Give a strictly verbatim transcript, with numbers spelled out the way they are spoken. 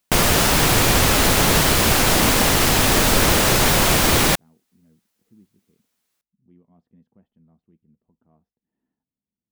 About, you know, who is the kid? We were asking this question last week in the podcast.